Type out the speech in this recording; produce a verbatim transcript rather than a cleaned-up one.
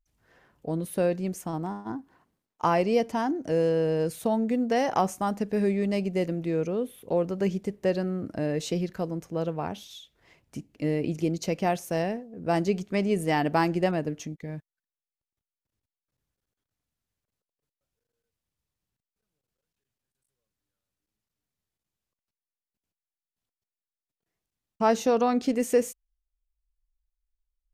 Onu söyleyeyim sana. Ayrıyeten e, son gün de Aslantepe Höyüğü'ne gidelim diyoruz. Orada da Hititlerin e, şehir kalıntıları var. Dik- e, ilgini çekerse bence gitmeliyiz yani. Ben gidemedim çünkü. Taşeron Kilisesi